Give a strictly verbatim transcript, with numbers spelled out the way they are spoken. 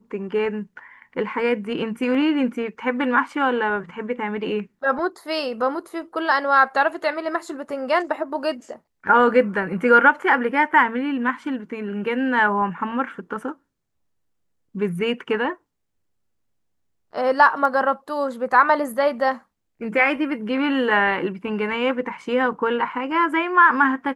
بتنجان، الحاجات دي. انتي قوليلي، انتي بتحبي المحشي ولا بتحبي تعملي ايه؟ بموت فيه بموت فيه بكل انواع. بتعرفي تعملي محشي البتنجان؟ بحبه جدا. اه جدا. انتي جربتي قبل كده تعملي المحشي البتنجان وهو محمر في الطاسه بالزيت كده؟ إيه، لا ما جربتوش. بيتعمل ازاي ده؟ انتي عادي بتجيبي ال- البتنجانية بتحشيها وكل حاجة زي ما ما